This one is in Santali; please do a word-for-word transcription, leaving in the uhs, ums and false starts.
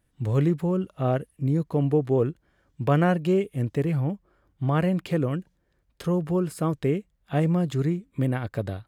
ᱵᱷᱚᱞᱤᱵᱚᱞ ᱟᱨ ᱱᱤᱭᱩᱠᱚᱢᱵᱚ ᱵᱚᱞ ᱵᱟᱱᱟᱨ ᱜᱮ, ᱮᱱᱛᱮᱨᱮᱦᱚᱸ ᱢᱟᱨᱮᱱ ᱠᱷᱮᱞᱚᱸᱰ ᱛᱷᱨᱳᱵᱚᱞ ᱥᱟᱣᱛᱮ ᱟᱭᱢᱟ ᱡᱩᱨᱤ ᱢᱮᱱᱟᱜ ᱟᱠᱟᱫᱟ ᱾